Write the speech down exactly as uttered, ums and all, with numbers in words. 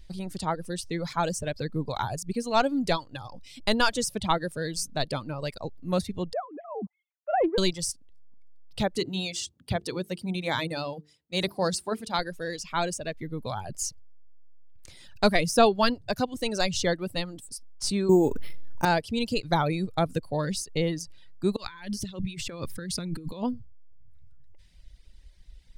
walking photographers through how to set up their Google Ads, because a lot of them don't know. And not just photographers that don't know, like most people don't know. But I really just kept it niche, kept it with the community I know, made a course for photographers, how to set up your Google Ads. Okay, so one, a couple things I shared with them to uh, communicate value of the course is Google Ads to help you show up first on Google.